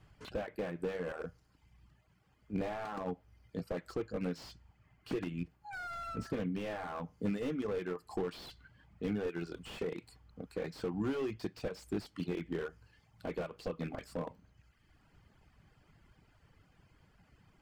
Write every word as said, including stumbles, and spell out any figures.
that guy there. Now, if I click on this kitty, it's going to meow. In the emulator, of course, the emulator doesn't shake. Okay, so really to test this behavior, I got to plug in my phone.